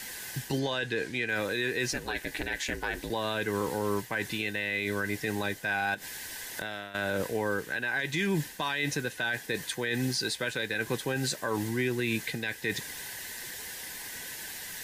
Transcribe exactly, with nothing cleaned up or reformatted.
blood, you know, it isn't like a connection by blood or, or by D N A or anything like that. Uh, or and I do buy into the fact that twins, especially identical twins, are really connected